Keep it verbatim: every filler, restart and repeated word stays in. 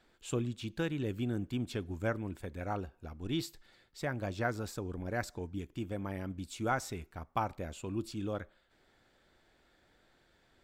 Solicitările vin în timp ce guvernul federal laburist se angajează să urmărească obiective mai ambițioase ca parte a soluțiilor